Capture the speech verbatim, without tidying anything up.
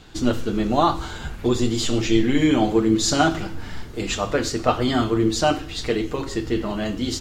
neuf de mémoire, aux éditions J'ai lu, en volume simple. Et je rappelle, c'est pas rien un volume simple, puisqu'à l'époque, c'était dans l'indice